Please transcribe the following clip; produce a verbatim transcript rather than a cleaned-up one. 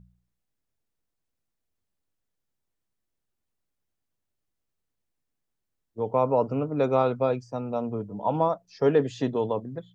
Yok abi, adını bile galiba ilk senden duydum. Ama şöyle bir şey de olabilir.